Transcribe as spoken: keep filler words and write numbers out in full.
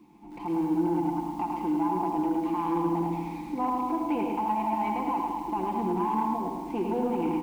ทำมันกลับถึงบ้านกว่าจะเดินทางแบบรถก็ติดอะไรอะไรก็แบบกว่าจะถึงบ้านหกสี่ทุ่มอย่างเงี้ย